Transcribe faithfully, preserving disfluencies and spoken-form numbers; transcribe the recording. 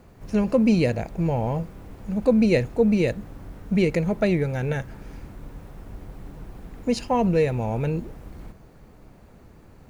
แล้วมันก็เบียดอ่ะคุณหมอมันก็เบียดก็เบียดเบียดกันเข้าไปอยู่อย่างนั้นน่ะไม่ชอบเลยอ่ะหมอมัน